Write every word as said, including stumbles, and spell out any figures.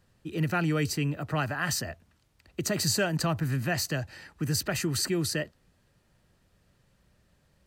In evaluating a private asset, it takes a certain type of investor with a special skill set